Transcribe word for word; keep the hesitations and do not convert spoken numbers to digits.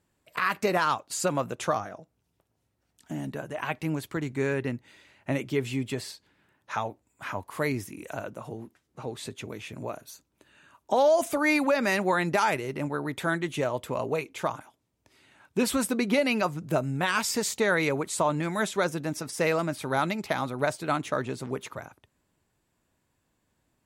acted out some of the trial. And uh, the acting was pretty good, and and it gives you just how how crazy uh, the whole the whole situation was. All three women were indicted and were returned to jail to await trial. This was the beginning of the mass hysteria which saw numerous residents of Salem and surrounding towns arrested on charges of witchcraft.